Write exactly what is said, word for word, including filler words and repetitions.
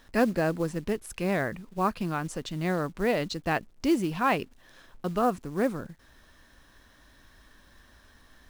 Gub-Gub was a bit scared, walking on such a narrow bridge at that dizzy height above the river.